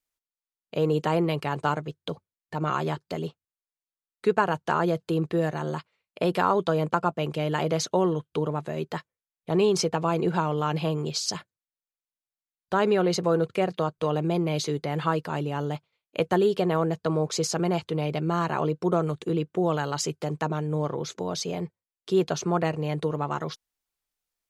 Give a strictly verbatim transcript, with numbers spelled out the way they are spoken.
Ei niitä ennenkään tarvittu, tämä ajatteli. Kypärättä ajettiin pyörällä, eikä autojen takapenkeillä edes ollut turvavöitä, ja niin sitä vain yhä ollaan hengissä. Taimi olisi voinut kertoa tuolle menneisyyteen haikailijalle, että liikenneonnettomuuksissa menehtyneiden määrä oli pudonnut yli puolella sitten tämän nuoruusvuosien, kiitos modernien turvavarusteiden.